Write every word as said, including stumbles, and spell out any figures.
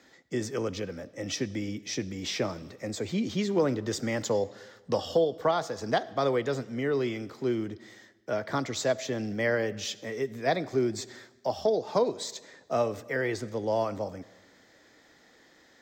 is illegitimate and should be should be shunned. And so he he's willing to dismantle the whole process. And that, by the way, doesn't merely include uh, contraception, marriage. It, that includes a whole host of areas of the law involving